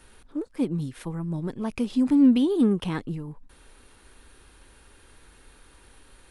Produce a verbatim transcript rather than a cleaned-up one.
Look at me for a moment like a human being, can't you?